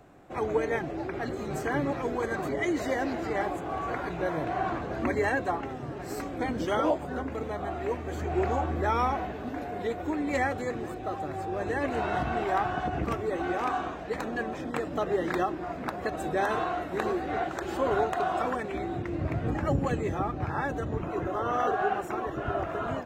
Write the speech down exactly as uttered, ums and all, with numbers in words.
أولا الإنسان أولا في أي جهة من جهات البلد، ولهذا السكان جاءوا قدام البرلمان اليوم باش يقولوا لا لكل هذه المخططات ولا للمحمية الطبيعية، لأن المحمية الطبيعية كتدار بشروط وقوانين من أولها عدم الإضرار بمصالح المواطنين.